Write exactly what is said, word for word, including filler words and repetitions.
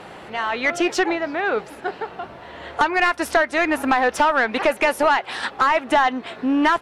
Now you're teaching me the moves. I'm going to have to start doing this in my hotel room because guess what? I've done nothing.